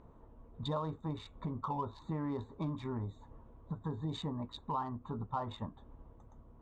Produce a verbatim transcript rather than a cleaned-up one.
Jellyfish can cause serious injuries, the physician explained to the patient.